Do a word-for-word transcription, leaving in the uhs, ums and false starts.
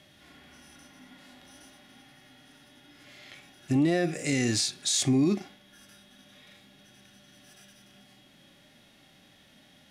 The nib is smooth.